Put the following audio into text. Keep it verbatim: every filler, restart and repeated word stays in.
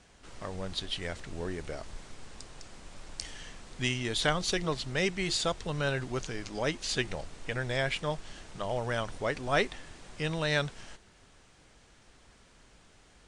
are ones that you have to worry about. The uh, sound signals may be supplemented with a light signal, international and all around white light, inland